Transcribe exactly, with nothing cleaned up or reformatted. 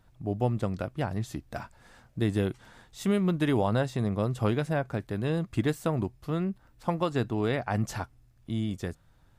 모범 정답이 아닐 수 있다. 근데 이제 시민분들이 원하시는 건 저희가 생각할 때는 비례성 높은 선거제도의 안착이 이제